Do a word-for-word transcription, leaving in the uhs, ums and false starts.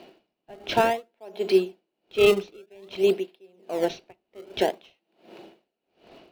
A child prodigy, James eventually became a respected judge.